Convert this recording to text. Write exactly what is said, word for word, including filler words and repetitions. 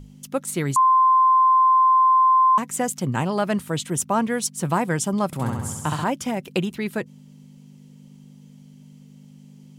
Book series. Access to nine eleven first responders, survivors, and loved ones. A high-tech eighty-three foot